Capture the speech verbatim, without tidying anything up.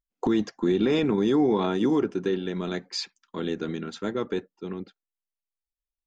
Kuid kui Leenu juua juurde tellima läks, oli ta minus väga pettunud.